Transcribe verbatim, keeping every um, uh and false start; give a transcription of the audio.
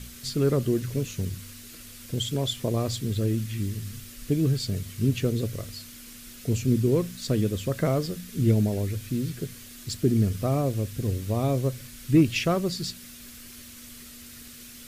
acelerador de consumo. Então, se nós falássemos aí de período recente, vinte anos atrás, o consumidor saía da sua casa, ia a uma loja física, experimentava, provava, deixava-se